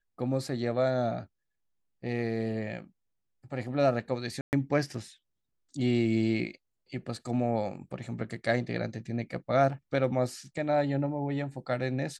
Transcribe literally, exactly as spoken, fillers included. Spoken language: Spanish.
cómo se lleva, eh, por ejemplo, la recaudación de impuestos y, y pues cómo, por ejemplo, que cada integrante tiene que pagar, pero más que nada yo no me voy a enfocar en eso,